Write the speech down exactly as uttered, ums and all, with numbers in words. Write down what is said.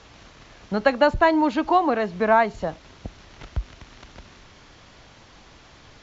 Ну тогда стань мужиком и разбирайся.